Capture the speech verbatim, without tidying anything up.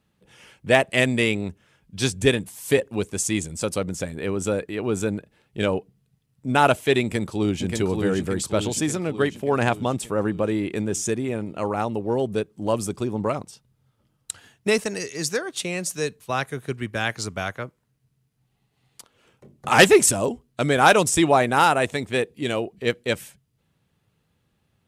That ending just didn't fit with the season. So that's what I've been saying. It was a, it was an, you know, not a fitting conclusion, conclusion to a very, very special season. A great four and a half months for everybody in this city and around the world that loves the Cleveland Browns. Nathan, is there a chance that Flacco could be back as a backup? I think so. I mean, I don't see why not. I think that, you know, if if